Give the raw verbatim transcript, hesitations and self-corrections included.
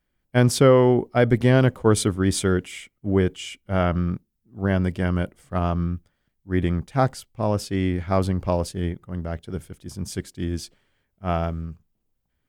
And so I began a course of research which um, ran the gamut from reading tax policy, housing policy, going back to the fifties and sixties, um,